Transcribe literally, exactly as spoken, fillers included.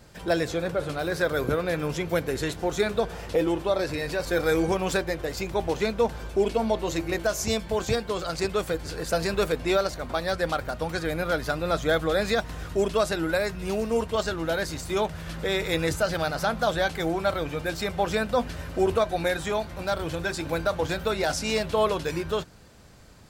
Las lesiones personales se redujeron en un cincuenta y seis por ciento, el hurto a residencias se redujo en un setenta y cinco por ciento, hurto en motocicletas cien por ciento, están siendo, están siendo efectivas las campañas de marcatón que se vienen realizando en la ciudad de Florencia, hurto a celulares, ni un hurto a celular existió eh, en esta Semana Santa, o sea que hubo una reducción del cien por ciento, hurto a comercio una reducción del cincuenta por ciento y así en todos los delitos.